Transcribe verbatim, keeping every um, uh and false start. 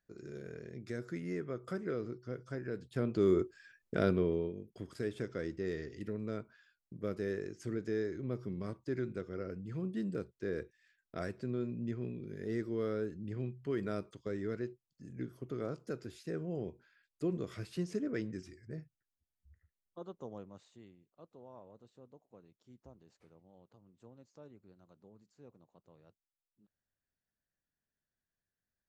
えー逆言えば彼らはか彼らでちゃんとあの国際社会でいろんな場でそれでうまく回ってるんだから、日本人だって相手の日本英語は日本っぽいなとか言われることがあったとしても、どんどん発信すればいいんですよね。あだと思いますし、あとは私はどこかで聞いたんですけども、多分情熱大陸でなんか同時通訳の方をやっ